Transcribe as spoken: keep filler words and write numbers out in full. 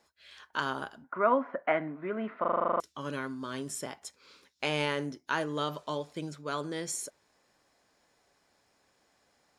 uh, growth and really focus on our mindset. And I love all things wellness.